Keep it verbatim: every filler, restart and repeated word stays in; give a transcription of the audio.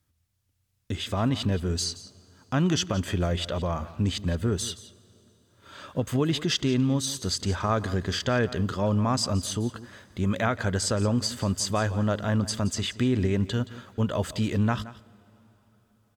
Ich war nicht nervös. Angespannt vielleicht, aber nicht nervös. Obwohl ich gestehen muss, dass die hagere Gestalt im grauen Maßanzug, die im Erker des Salons von zweihunderteinundzwanzig b lehnte und auf die in Nacht